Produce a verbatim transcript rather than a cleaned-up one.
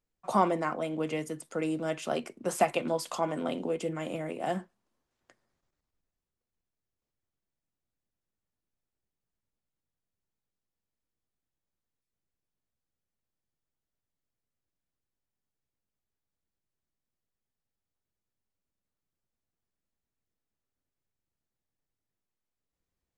common that language is. It's pretty much like the second most common language in my area.